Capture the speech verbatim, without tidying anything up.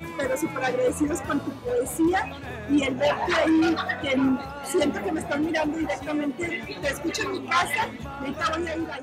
pero súper agradecidos con tu poesía y el verte ahí, que siento que me están mirando directamente, te escucho en mi casa, ahorita voy a ir ahí.